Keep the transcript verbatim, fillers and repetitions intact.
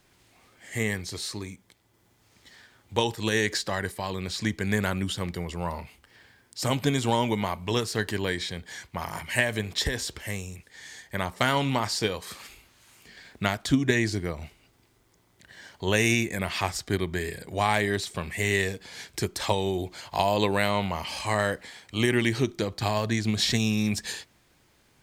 hands asleep. Both legs started falling asleep, and then I knew something was wrong. Something is wrong with my blood circulation. My, I'm having chest pain. And I found myself not two days ago laid in a hospital bed, wires from head to toe, all around my heart, literally hooked up to all these machines.